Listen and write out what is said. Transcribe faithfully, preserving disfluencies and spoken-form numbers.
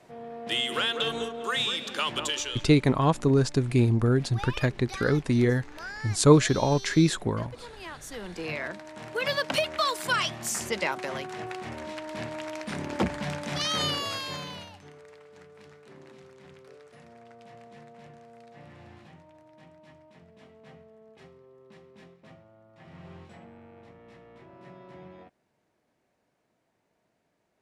The Random Breed Competition. Taken off the list of game birds and protected throughout the year, and so should all tree squirrels. Coming out soon, dear. When are the pit bull fights? Sit down, Billy.